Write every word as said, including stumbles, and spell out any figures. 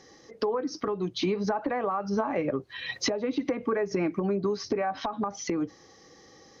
setores produtivos atrelados a ela. Se a gente tem, por exemplo, uma indústria farmacêutica,